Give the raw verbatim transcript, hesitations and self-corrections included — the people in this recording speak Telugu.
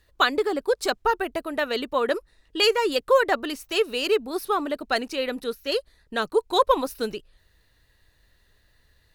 పండుగలకు చెప్పా పెట్టకుండా వెళ్లిపోవడం లేదా ఎక్కువ డబ్బులిస్తే వేరే భూస్వాములకు పని చెయ్యడం చూస్తే నాకు కోపమొస్తుంది.